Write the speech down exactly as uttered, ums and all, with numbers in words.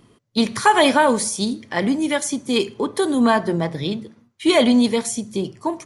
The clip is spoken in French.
Il travaillera aussi à l'Université Autónoma de Madrid, puis à l'Université Complutense